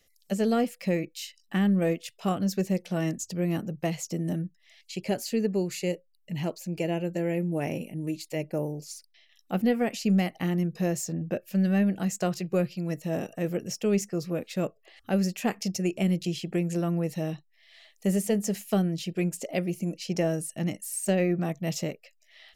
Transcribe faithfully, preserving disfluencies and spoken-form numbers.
As a life coach, Anne Roach partners with her clients to bring out the best in them. She cuts through the bullshit and helps them get out of their own way and reach their goals. I've never actually met Anne in person, but from the moment I started working with her over at the Story Skills Workshop, I was attracted to the energy she brings along with her. There's a sense of fun she brings to everything that she does, and it's so magnetic.